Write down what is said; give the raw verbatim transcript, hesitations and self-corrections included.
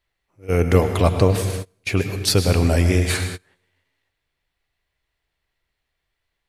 do Klatov, čili od severu na jih.